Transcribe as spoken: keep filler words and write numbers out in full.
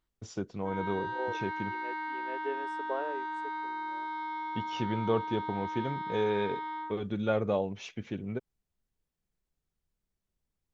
Set'in oynadığı oyun. O Şey film. ivme, ivme demesi bayağı yüksek bunun ya. iki bin dört yapımı film. Ee, ödüller de almış bir filmdi.